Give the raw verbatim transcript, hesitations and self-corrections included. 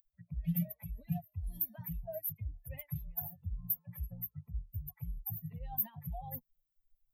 We're fooled by first impression. They're not all